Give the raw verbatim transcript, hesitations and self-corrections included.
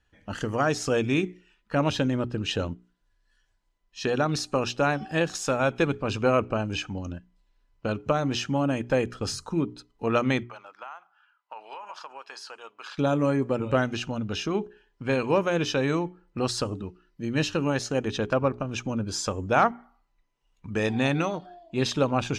החברה הישראלית, כמה שנים אתם שם? שאלה מספר שתיים, איך שרדתם את משבר אלפיים ושמונה? ב-אלפיים ושמונה הייתה התרסקות עולמית בנדל"ן, רוב החברות הישראליות בכלל לא היו ב-אלפיים ושמונה בשוק, ורוב האלה שהיו לא שרדו. ואם יש חברה ישראלית שהייתה ב-אלפיים ושמונה ושרדה, בעינינו יש לה משהו